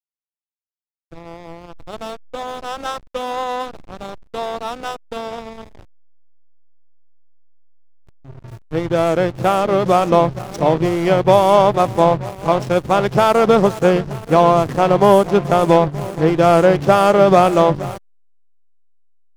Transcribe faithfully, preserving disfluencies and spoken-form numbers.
ای در کربلا ساقی با وفا کاشف الکرب حسین یا اخل مجتبی ای در کربلا